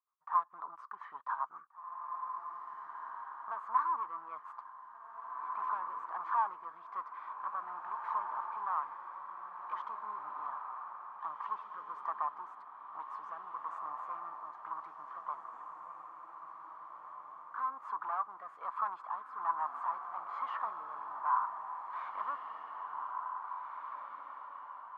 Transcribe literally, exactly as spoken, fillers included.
Taten uns geführt haben. Was machen wir denn jetzt? Die Frage ist an Farley gerichtet, aber mein Blick fällt auf Killan. Er steht neben ihr, ein pflichtbewusster Gardist mit zusammengebissenen Zähnen und blutigen Verbänden. Kaum zu glauben, dass er vor nicht allzu langer Zeit ein Fischerlehrling war. Er wird